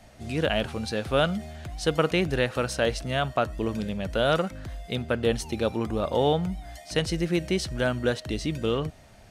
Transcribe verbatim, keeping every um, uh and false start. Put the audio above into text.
Gear iPhone tujuh seperti driver size-nya empat puluh milimeter, impedance tiga puluh dua ohm, sensitivity sembilan belas desibel,